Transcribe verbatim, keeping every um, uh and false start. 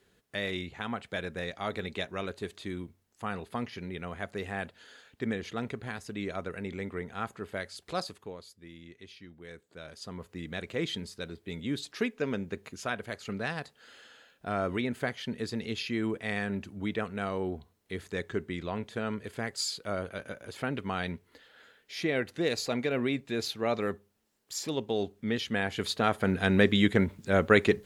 A, how much better they are going to get relative to final function. You know, have they had diminished lung capacity? Are there any lingering after effects? Plus, of course, the issue with uh, some of the medications that is being used to treat them and the side effects from that. Uh, reinfection is an issue, and we don't know if there could be long-term effects. Uh, a, a friend of mine shared this. I'm going to read this rather syllable mishmash of stuff, and, and maybe you can uh, break it